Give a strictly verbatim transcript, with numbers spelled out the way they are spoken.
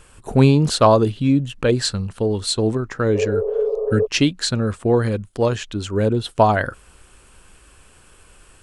The queen saw the huge basin full of silver treasure. Her cheeks and her forehead flushed as red as fire.